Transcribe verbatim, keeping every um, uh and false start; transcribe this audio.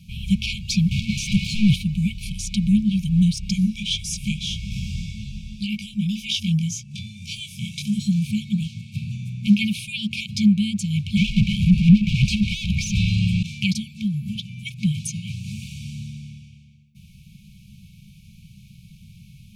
May the captain pass the pond for breakfast to bring you the most delicious fish. There are many fish fingers, perfect for the whole family. And get a free Captain Birdseye playing bell when you get your bags. Get on board with Birdseye.